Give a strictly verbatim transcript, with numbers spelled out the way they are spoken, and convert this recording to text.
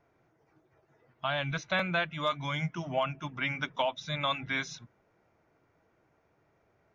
I understand that you are going to want to bring the cops in on this.